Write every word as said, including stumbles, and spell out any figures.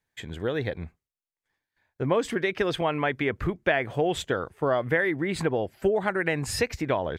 really hitting. The most ridiculous one might be a poop bag holster for a very reasonable four hundred sixty dollars.